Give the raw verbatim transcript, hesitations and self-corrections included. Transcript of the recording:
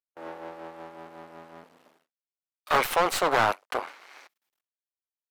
Alfonso Gatto.